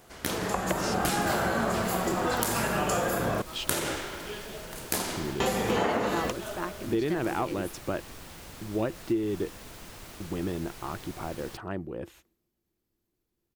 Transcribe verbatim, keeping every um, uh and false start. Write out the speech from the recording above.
They didn't have outlets, but what did women occupy their time with?